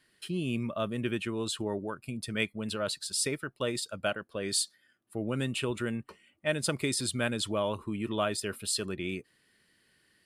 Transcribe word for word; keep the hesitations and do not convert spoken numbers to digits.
team of individuals who are working to make Windsor-Essex a safer place, a better place for women, children, and in some cases men as well, who utilize their facility.